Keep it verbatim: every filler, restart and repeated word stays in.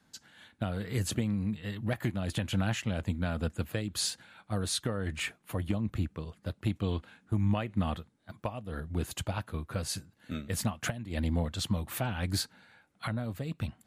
Now, it's being recognised internationally, I think, now that the vapes are a scourge for young people, that people who might not bother with tobacco because mm. it's not trendy anymore to smoke fags are now vaping.